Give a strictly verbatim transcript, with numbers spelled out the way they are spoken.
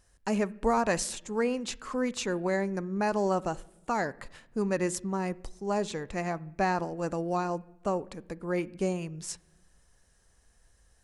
I have brought a strange creature wearing the metal of a Thark, whom it is my pleasure to have battle with a wild thoat at the great games.